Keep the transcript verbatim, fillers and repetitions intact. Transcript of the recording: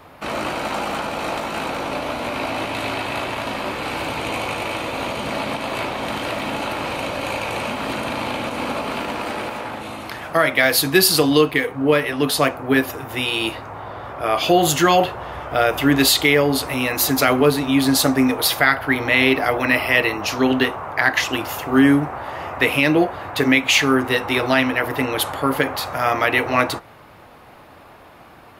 Alright guys, so this is a look at what it looks like with the uh, holes drilled uh, through the scales, and since I wasn't using something that was factory made, I went ahead and drilled it actually through the handle to make sure that the alignment and everything was perfect. Um, I didn't want it to